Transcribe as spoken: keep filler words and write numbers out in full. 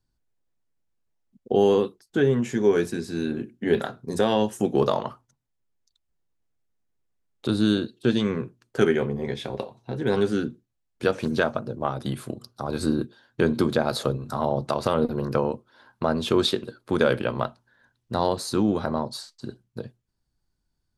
我最近去过一次是越南，你知道富国岛吗？就是最近特别有名的一个小岛，它基本上就是比较平价版的马尔地夫，然后就是有点度假村，然后岛上的人民都蛮休闲的，步调也比较慢，然后食物还蛮好吃的，对。